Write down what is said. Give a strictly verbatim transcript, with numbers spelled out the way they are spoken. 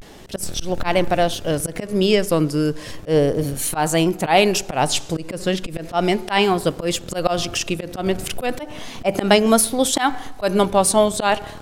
para se deslocarem para as, as academias, onde uh, fazem treinos para as explicações que eventualmente tenham, os apoios pedagógicos que eventualmente frequentem. É também uma solução, quando não possam usar